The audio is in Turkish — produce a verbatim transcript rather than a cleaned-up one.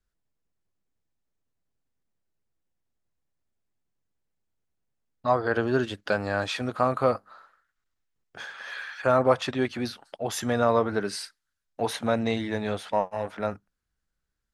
Abi verebilir cidden ya. Şimdi kanka Fenerbahçe diyor ki biz Osimhen'i alabiliriz. Osimhen'le ilgileniyoruz falan filan.